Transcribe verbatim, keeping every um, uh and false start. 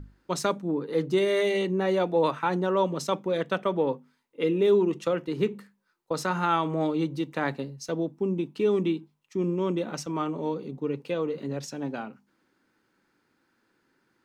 mosapu e jeenayabo ha nyalomo sappo e tatobo e lewru colte hik ko saha mo yejjitake sabu pundi kewndi cunnonde asaman o e gure kewde e nder Senegal